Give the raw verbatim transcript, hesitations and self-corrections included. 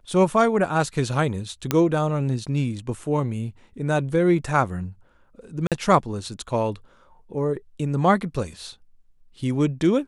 So if I were to ask His Highness to go down on his knees before me in that very tavern, the Metropolis it's called, or in the marketplace, he would do it?